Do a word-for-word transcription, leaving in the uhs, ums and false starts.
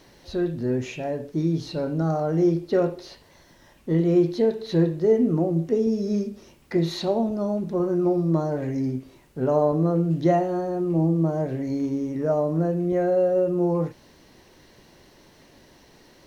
Så de disant les tiotes, les tiotes de mon pays, que son ombre mon mari, l'homme bien mon mari, l'homme mieux mon